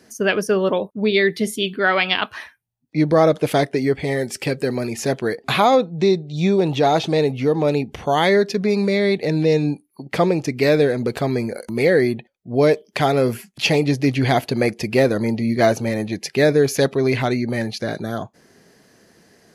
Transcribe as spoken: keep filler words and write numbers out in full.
So that was a little weird to see growing up. You brought up the fact that your parents kept their money separate. How did you and Josh manage your money prior to being married, and then coming together and becoming married? What kind of changes did you have to make together? I mean, do you guys manage it together, separately? How do you manage that now?